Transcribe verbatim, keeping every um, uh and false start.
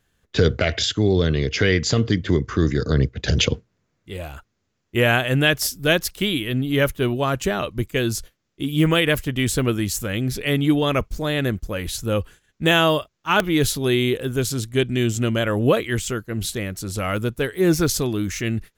to back to school, learning a trade, something to improve your earning potential. Yeah. Yeah. And that's, that's key. And you have to watch out because you might have to do some of these things and you want a plan in place though. Now, obviously this is good news no matter what your circumstances are, that there is a solution.